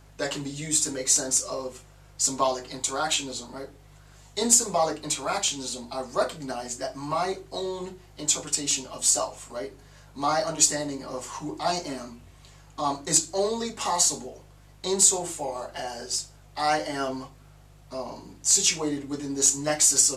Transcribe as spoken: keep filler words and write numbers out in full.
that can be used to make sense of symbolic interactionism, right? In symbolic interactionism, I recognize that my own interpretation of self, right, my understanding of who I am, um, is only possible insofar as I am um, situated within this nexus of